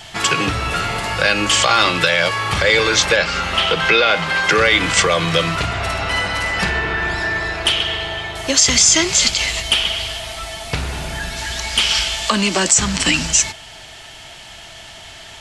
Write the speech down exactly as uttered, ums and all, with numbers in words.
Then found there, pale as death, the blood drained from them. You're so sensitive. Only about some things.